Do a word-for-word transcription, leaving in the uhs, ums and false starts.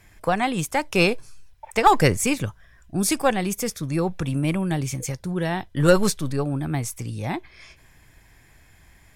psicoanalista que, tengo que decirlo, un psicoanalista estudió primero una licenciatura, luego estudió una maestría.